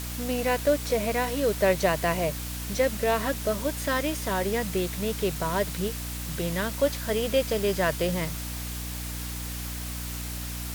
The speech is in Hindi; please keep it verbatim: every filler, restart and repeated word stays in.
मेरा तो चेहरा ही उतर जाता है जब ग्राहक बहुत सारी साड़ियाँ देखने के बाद भी बिना कुछ खरीदे चले जाते हैं।